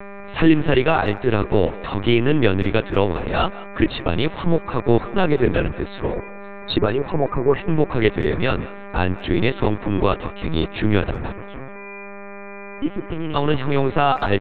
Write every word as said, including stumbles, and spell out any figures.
살림살이가 알뜰하고 덕이 있는 며느리가 들어와야 그 집안이 화목하고 흥하게 된다는 뜻으로, 집안이 화목하고 행복하게 되려면 안주인의 성품과 덕행이 중요하다는 말이죠. 이 나오는 형용사 알